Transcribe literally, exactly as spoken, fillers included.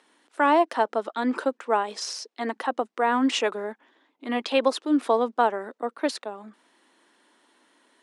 Fry a cup of uncooked rice and a cup of brown sugar in a tablespoonful of butter or Crisco.